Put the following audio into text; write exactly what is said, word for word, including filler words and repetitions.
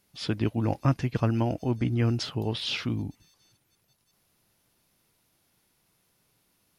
se déroulant intégralement au Binion's Horseshoe.